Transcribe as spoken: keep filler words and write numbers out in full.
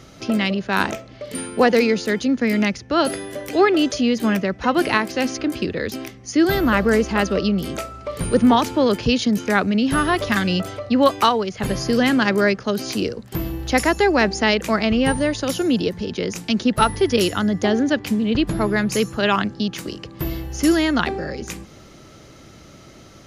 nineteen ninety-five. Whether you're searching for your next book or need to use one of their public access computers, Siouxland Libraries has what you need. With multiple locations throughout Minnehaha County, you will always have a Siouxland Library close to you. Check out their website or any of their social media pages and keep up to date on the dozens of community programs they put on each week. Siouxland Libraries.